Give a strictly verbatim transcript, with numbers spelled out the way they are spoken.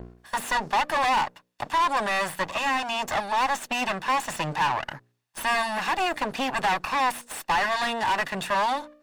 So buckle up. The problem is that A I needs a lot of speed and processing power. So how do you compete without costs spiraling out of control?